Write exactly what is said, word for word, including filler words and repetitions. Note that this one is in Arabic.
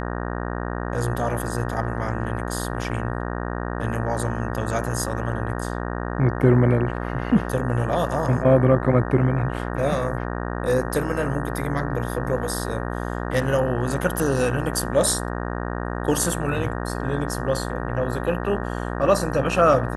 لازم تعرف ازاي تتعامل مع اللينكس ماشين، لان معظم التوزيعات هتستخدمها لينكس. والتيرمينال. التيرمينال اه اه وما أدراك ما التيرمينال. اه التيرمينال ممكن تيجي معاك بالخبرة، بس يعني لو ذاكرت لينكس بلس، كورس اسمه لينكس لينكس بلس، يعني لو ذاكرته خلاص انت يا باشا